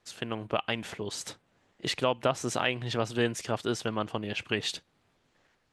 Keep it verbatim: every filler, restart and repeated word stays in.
Entscheidungsfindung beeinflusst. Ich glaube, das ist eigentlich, was Willenskraft ist, wenn man von ihr spricht.